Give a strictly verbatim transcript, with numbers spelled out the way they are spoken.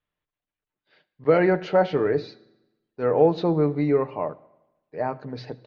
Where your treasure is, there also will be your heart, the alchemist had